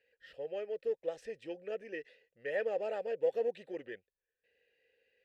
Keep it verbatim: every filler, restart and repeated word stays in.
সময় মতো ক্লাসে যোগ না দিলে ম্যাম আবার আমায় বকাবকি করবেন।